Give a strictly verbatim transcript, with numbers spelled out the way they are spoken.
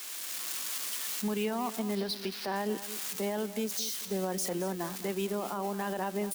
Murió en el Hospital Bellvitge de Barcelona debido a una grave enfermedad.